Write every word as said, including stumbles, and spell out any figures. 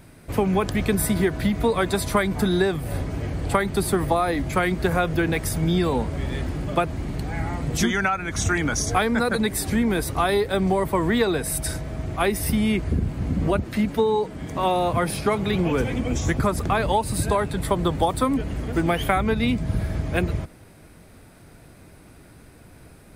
From what we can see here, people are just trying to live, trying to survive, trying to have their next meal. But so you're not an extremist. I'm not an extremist. I am more of a realist. I see what people uh, are struggling with, because I also started from the bottom with my family, and